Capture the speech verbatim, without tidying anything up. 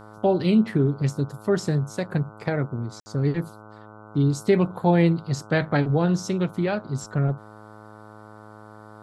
fall into is the first and second categories. So if the stable coin is backed by one single fiat, it's gonna